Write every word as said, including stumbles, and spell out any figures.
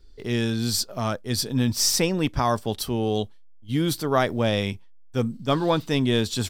is uh, is an insanely powerful tool. Used the right way. The number one thing is just